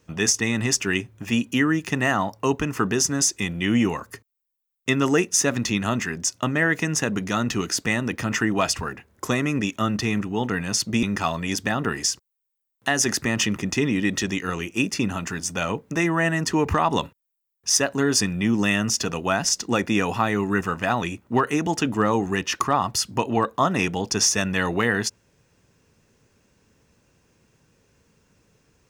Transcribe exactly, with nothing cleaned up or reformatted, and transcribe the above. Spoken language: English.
This day in history, the Erie Canal opened for business in New York. In the late seventeen hundreds, Americans had begun to expand the country westward, claiming the untamed wilderness being colonies' boundaries. As expansion continued into the early eighteen hundreds, though, they ran into a problem. Settlers in new lands to the west, like the Ohio River Valley, were able to grow rich crops but were unable to send their wares